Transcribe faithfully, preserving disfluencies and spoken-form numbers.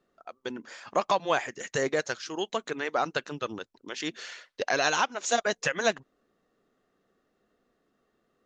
من رقم واحد احتياجاتك، شروطك ان يبقى عندك انترنت، ماشي. الالعاب نفسها بقت تعمل لك